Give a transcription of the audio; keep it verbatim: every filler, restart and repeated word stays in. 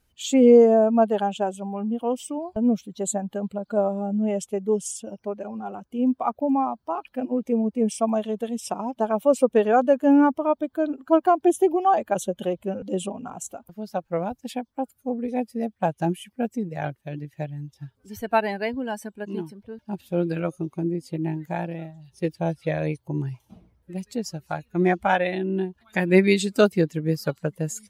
și mă deranjează mult mirosul. Nu știu ce se întâmplă, că nu este dus totdeauna la timp. Acum, parcă în ultimul timp s-a mai redresat, dar a fost o perioadă când aproape că călcam peste gunoaie ca să trec de zona asta. A fost aprobată și aprobată cu obligație de plată. Am și plătit de altfel diferența. Vi se pare în regulă să plătiți nu, în plus? Absolut deloc, în condițiile în care situația e cum e. De ce să fac? Că mi-apare în cadevie și tot eu trebuie să o plătesc.